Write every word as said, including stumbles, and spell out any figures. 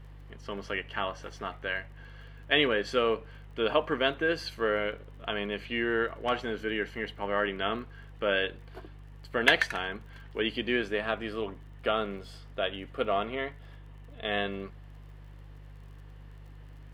It's almost like a callus that's not there. Anyway, so to help prevent this, for I mean, if you're watching this video, your finger's probably already numb, but for next time, what you could do is they have these little guns that you put on here, and